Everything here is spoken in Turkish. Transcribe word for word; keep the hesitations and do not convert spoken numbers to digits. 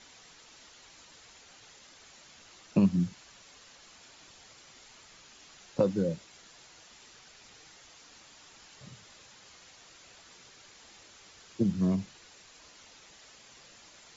Hı hı. Tabii. Hı hı.